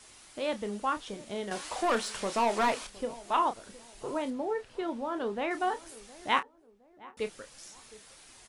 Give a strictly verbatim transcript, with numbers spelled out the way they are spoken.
They had been watching, and of course 'twas all right to kill father, but when Mort killed one o' their bucks, that difference.